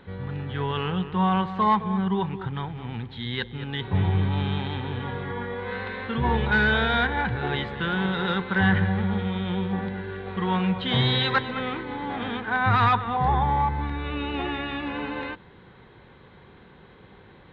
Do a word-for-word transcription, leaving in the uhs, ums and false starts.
មិនយល់ទាល់សោះរួមក្នុងជាតិនេះទ្រួងអើយស្ទើរព្រះព្រួងជីវិតអាភ័ព្វ